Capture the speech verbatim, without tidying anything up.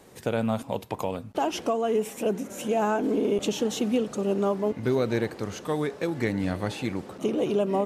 w terenach od pokoleń. Ta szkoła jest tradycjami, cieszy się wielką renomą. Była dyrektor szkoły Eugenia Wasiluk. Tyle, ile można.